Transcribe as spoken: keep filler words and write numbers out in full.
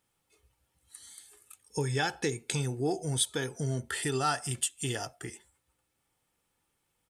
Oyate quem o uns per un pila ich iapé.